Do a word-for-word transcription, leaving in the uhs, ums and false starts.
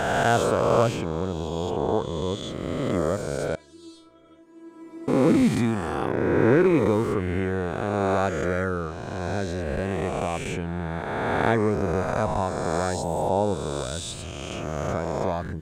Where do we go from here? Uh, there has any option. I would have authorized all of the West.